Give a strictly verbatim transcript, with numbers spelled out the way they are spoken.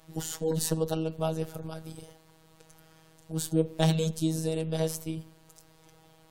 उसूल से मुतल्लक वाज़ेह फरमा दिए। उसमें पहली चीज़ ज़ेर बहस थी